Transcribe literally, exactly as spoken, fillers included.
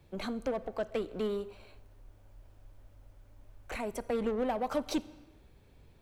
ทำตัวปกติดีใครจะไปรู้แล้วว่าเขาคิด